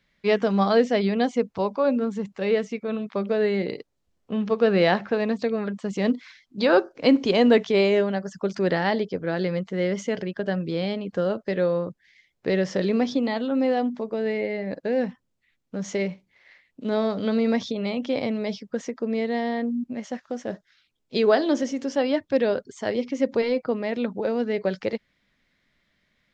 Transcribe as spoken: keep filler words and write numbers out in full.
Había tomado desayuno hace poco, entonces estoy así con un poco de, un poco de asco de nuestra conversación. Yo entiendo que es una cosa cultural y que probablemente debe ser rico también y todo, pero, pero solo imaginarlo me da un poco de, ugh, no sé, no, no me imaginé que en México se comieran esas cosas. Igual, no sé si tú sabías, pero ¿sabías que se puede comer los huevos de cualquier...